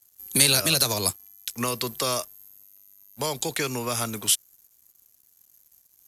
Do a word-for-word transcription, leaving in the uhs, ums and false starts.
Millä, millä tavalla? No tota, mä oon kokenut vähän niinku